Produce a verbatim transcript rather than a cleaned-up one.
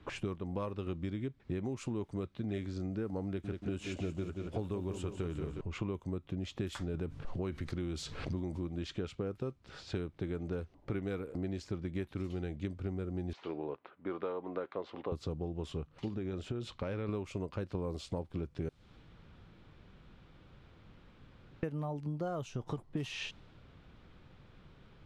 күчтөрдүн бардыгы биригип, эми ушул өкмөттүн негизинде мамлекеттин өсүшүнө бир колдоо көрсөтөлү. Ушул өкмөттүн иштешине деп ой пикирибиз бүгүнкү күндө ишке ашпай атат. Себеп дегенде премьер-министрди кетирүү менен ким премьер-министр болот? Бир дагы мындай консультация болбосо, бул деген сөз кайра эле ушунун кайталанышына алып келет деген. Алдында ошо кырк беш